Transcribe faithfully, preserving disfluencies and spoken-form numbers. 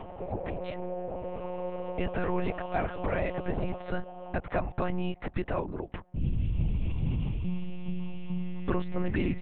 Это ролик арт-проект «Ницца» от компании Capital Group. Просто наберите